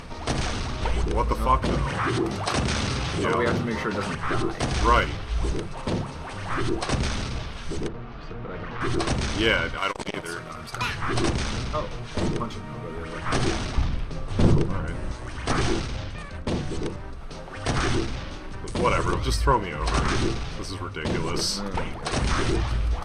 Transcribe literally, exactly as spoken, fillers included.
What the fuck, though? Yeah. Oh, we have to make sure it doesn't die. Right. Yeah, I don't either. Oh, punch him. Alright. Whatever, just throw me over. This is ridiculous.